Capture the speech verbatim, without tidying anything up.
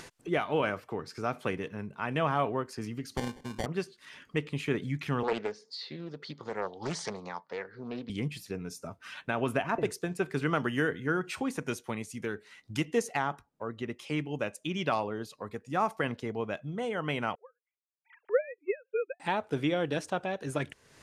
Yeah, oh, of course, because I've played it, and I know how it works, as you've explained. I'm just making sure that you can relay this to the people that are listening out there who may be interested in this stuff. Now, was the app expensive? Because remember, your your choice at this point is either get this app or get a cable that's eighty dollars or get the off-brand cable that may or may not work. Right, yeah, so the app, the V R desktop app, is like